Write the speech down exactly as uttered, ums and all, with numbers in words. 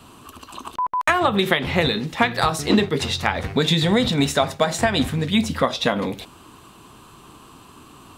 Our lovely friend Helen tagged us in the British tag, which was originally started by Sammy from the Beauty Crush channel.